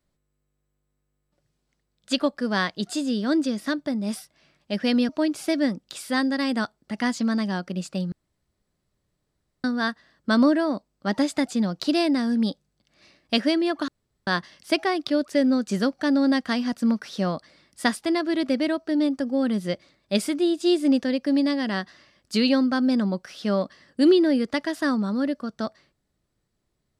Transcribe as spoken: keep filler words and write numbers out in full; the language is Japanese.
時刻はいちじよんじゅうさんぷんです。 エフエムよんてんなな キス&ライド、高橋真奈がお送りしています。は守ろう私たちのきれいな海。 エフエム 横浜は世界共通の持続可能な開発目標サステナブルデベロップメントゴールズ エスディージーズ に取り組みながらじゅうよんばんめの目標、海の豊かさを守ること